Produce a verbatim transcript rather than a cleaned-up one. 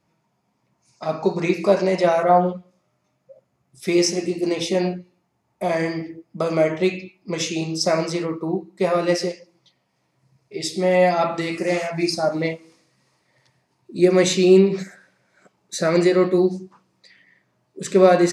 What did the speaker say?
आपको ब्रीफ करने जा रहा हूँ face recognition and biometric machine seven zero two के हवाले से। इसमें आप देख रहे हैं अभी सामने ये मशीन सेवन ज़ीरो टू, उसके बाद इस